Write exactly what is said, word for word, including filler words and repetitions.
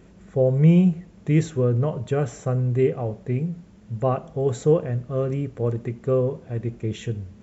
For me, this was not just Sunday outing, but also an early political education.